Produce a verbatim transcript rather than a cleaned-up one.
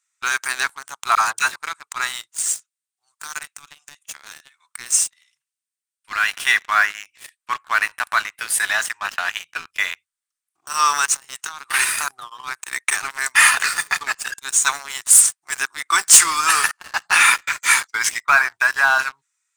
Pero depende de cuánta plata. Yo creo que por ahí un carrito lindo y chévere, yo digo que sí. Por ahí que, por ahí, por cuarenta palitos usted le hace masajito, ¿qué? No, masajito por cuarenta no, me tiene que darme más. Muchacho está muy, muy, muy conchudo. Pero es que cuarenta ya son